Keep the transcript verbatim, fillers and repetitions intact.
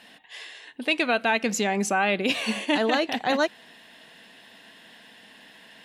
Think about that gives you anxiety. I like I like